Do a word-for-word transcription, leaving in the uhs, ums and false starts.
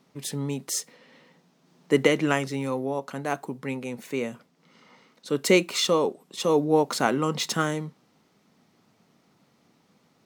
to meet the deadlines in your work, and that could bring in fear. So take short short walks at lunchtime.